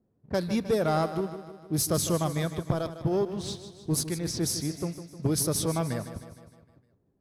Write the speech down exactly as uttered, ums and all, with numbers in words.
fica liberado o estacionamento para todos os que necessitam do estacionamento.